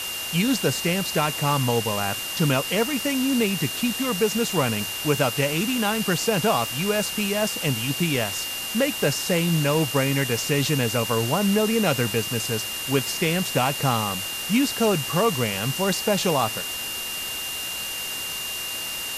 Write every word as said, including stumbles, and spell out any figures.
Use the Stamps dot com mobile app to mail everything you need to keep your business running with up to eighty-nine percent off U S P S and U P S. Make the same no-brainer decision as over one million other businesses with Stamps dot com. Use code PROGRAM for a special offer.